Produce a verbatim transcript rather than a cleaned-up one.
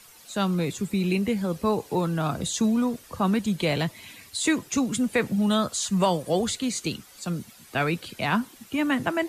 som Sofie Linde havde på under Zulu Comedy Gala. syv tusind fem hundrede Swarovski-sten, som der jo ikke er diamanter, men